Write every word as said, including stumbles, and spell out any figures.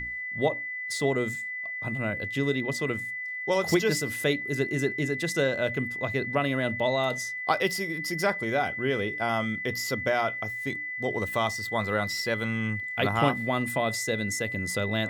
what sort of, I don't know, agility, what sort of well, it's quickness just, of feet? Is it is it is it just a, a like a running around bollards? Uh, it's it's exactly that, really. Um, it's about, I think, what were the fastest ones? Around seven and a half? eight point one five seven seconds. So Lance